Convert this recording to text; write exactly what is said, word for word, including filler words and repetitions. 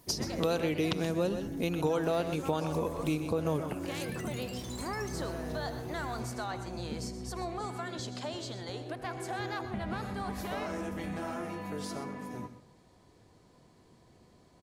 Were redeemable in gold or Nippon Ginko note. Game Quidditch, brutal, but no one's died in years. Someone will vanish occasionally, but they'll turn up in a month or two. Every night for something.